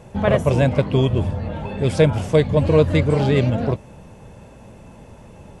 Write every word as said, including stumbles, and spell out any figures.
Para representa si. Tudo. Eu sempre fui contra o antigo regime.